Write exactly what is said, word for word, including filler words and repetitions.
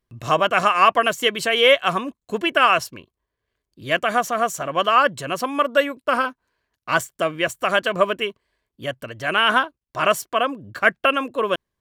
भवतः आपणस्य विषये अहं कुपिता अस्मि, यतः सः सर्वदा जनसम्मर्दयुक्तः, अस्तव्यस्तः च भवति, यत्र जनाः परस्परं घट्टनं कुर्वन्ति।